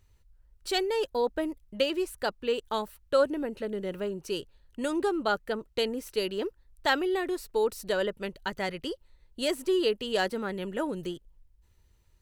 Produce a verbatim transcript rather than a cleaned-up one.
Chennai open, Davis cup play of టోర్నమెంట్లను నిర్వహించే Nungambakkam tennis stadium Tamil Nadu sports development authority, S D A T యాజమాన్యంలో ఉంది.